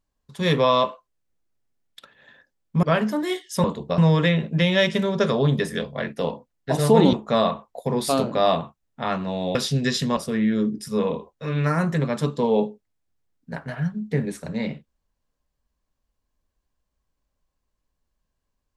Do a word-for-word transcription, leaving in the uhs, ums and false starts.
例えば、まあ、割とね、そのとか、あの恋、恋愛系の歌が多いんですよ、割と。で、あ、そのそうなん何とか、殺すとだ。か、あの、死んでしまう、そういう、ちょっと、うんなんていうのか、ちょっと、な、なんていうんですかね。